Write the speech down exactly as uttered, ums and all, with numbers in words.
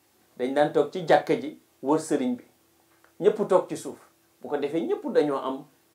dañ daan toog ci jàkka ji wër sëriñ bi ñëpp toog ci suuf bu ko defee ñëpp dañoo am